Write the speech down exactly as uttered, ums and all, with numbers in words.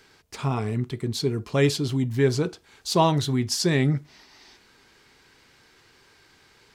time to consider places we'd visit, songs we'd sing.